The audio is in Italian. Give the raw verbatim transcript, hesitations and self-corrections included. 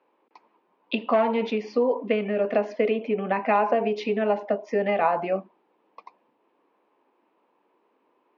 I coniugi Su vennero trasferiti in una casa vicino alla stazione radio.